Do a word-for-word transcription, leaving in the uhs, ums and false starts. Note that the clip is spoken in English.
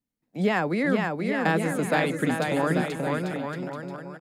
Yeah, we are. Yeah, we are. As a society, pretty torn, torn, torn, torn.